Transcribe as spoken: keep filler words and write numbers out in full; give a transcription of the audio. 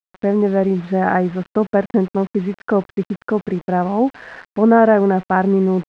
pevne verím, že aj so sto percent fyzickou, psychickou prípravou ponárajú na pár minút